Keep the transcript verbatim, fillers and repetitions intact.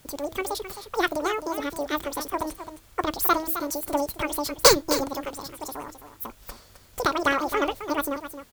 to delete conversation. What you have to do now is you have to, as conversations opened, open up your settings and choose to delete conversation and individual conversations, which is a little. So keep that when you dial a phone number, and it lets you know.